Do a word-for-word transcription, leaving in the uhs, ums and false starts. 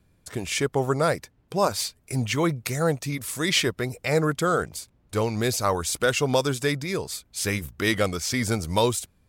can ship overnight. Plus, enjoy guaranteed free shipping and returns. Don't miss our special Mother's Day deals. Save big on the season's most